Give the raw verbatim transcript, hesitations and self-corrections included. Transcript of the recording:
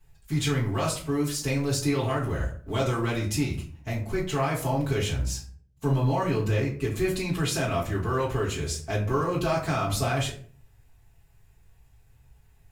Featuring rust-proof stainless steel hardware, weather-ready teak, and quick-dry foam cushions. For Memorial Day, get fifteen percent off your Burrow purchase at burrow dot com slash